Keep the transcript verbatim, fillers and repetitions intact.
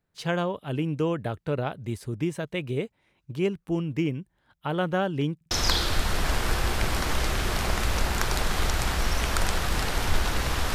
ᱪᱷᱟᱲᱟᱣ, ᱟᱹᱞᱤᱧ ᱫᱚ ᱰᱟᱠᱛᱚᱨᱟᱜ ᱫᱤᱥᱦᱩᱫᱤᱥ ᱟᱛᱮᱜᱮ ᱜᱮᱞ ᱯᱩᱱ ᱫᱤᱱ ᱟᱞᱟᱫᱟ ᱞᱤᱧ